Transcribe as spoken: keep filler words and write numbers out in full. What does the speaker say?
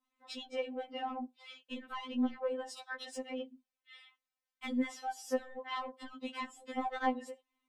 G J window, inviting my waitlist to participate. And this was so loud because the I was